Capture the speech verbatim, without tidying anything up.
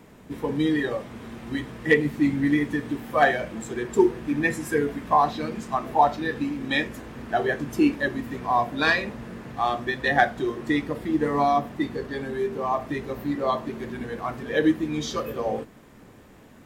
familiar with anything related to fire, so they took the necessary precautions. Unfortunately, it meant that we had to take everything offline. Um, then they had to take a feeder off, take a generator off, take a feeder off, take a generator, until everything is shut down.